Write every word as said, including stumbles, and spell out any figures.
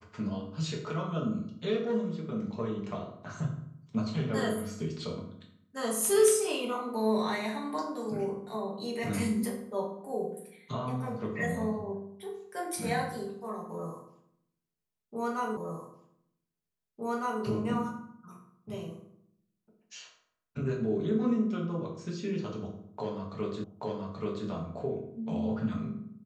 그렇구나. 사실 그러면 일본 음식은 거의 다 나중이라고 네, 볼 수도 있죠. 네, 스시 이런 거 아예 한 번도 어, 입에 네. 댄 적도 없고, 아, 약간 그렇구나. 그래서 조금 네. 제약이 있더라고요. 워낙, 워낙 또, 유명하니까. 네. 근데 뭐 일본인들도 막 스시를 자주 먹거나 그러지도 않고 어 그냥 음,